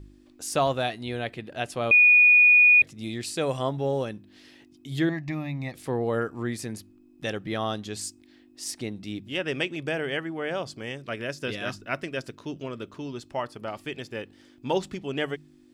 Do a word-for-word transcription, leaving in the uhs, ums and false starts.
saw that in you, and I could. That's why I respected you. You're so humble, and you're doing it for reasons that are beyond just skin deep. Yeah, they make me better everywhere else, man. Like that's, that's, yeah. that's I think that's the cool one of the coolest parts about fitness that most people never